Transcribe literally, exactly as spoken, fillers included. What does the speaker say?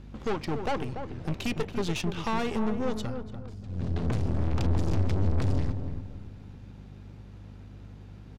Port your body and keep it positioned high in the water.